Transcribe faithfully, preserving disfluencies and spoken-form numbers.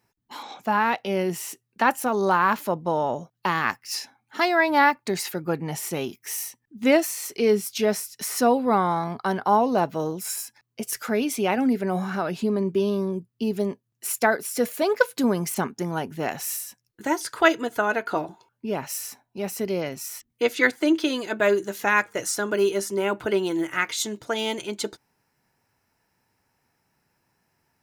That is that's a laughable act. Hiring actors, for goodness sakes. This is just so wrong on all levels. It's crazy. I don't even know how a human being even starts to think of doing something like this. That's quite methodical. Yes. Yes, it is. If you're thinking about the fact that somebody is now putting in an action plan into